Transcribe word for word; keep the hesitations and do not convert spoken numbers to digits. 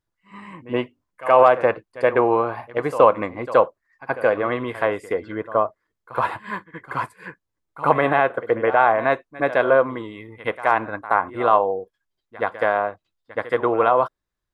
นี่ก็ว่าจะจะดูเอพิโซดหนึ่งให้จบถ้าเกิดยังไม่มีใครเสียชีวิตก็ก็ก็ก็ไม่น่าจะเป็นไปได้น่าน่าจะเริ่มมีเหตุการณ์ต่างๆที่เราอยากจะอยากจะดูแล้วว่า